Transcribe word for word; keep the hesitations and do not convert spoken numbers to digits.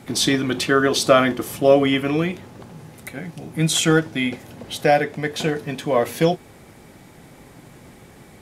You can see the material starting to flow evenly. Okay, we'll insert the static mixer into our filter.